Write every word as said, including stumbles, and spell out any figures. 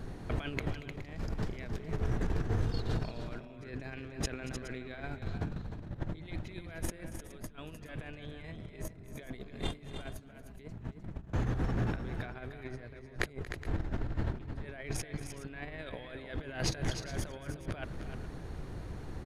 अपन के पानी है यहाँ पे, और मुझे ध्यान में चलाना पड़ेगा। इलेक्ट्रिक बस है तो साउंड ज़्यादा नहीं है इस, इस गाड़ी में, इस बस बस पे। अभी कहाँ भी गिर जाता है, मुझे राइट साइड मुड़ना है और यहाँ पे रास्ता थोड़ा सा और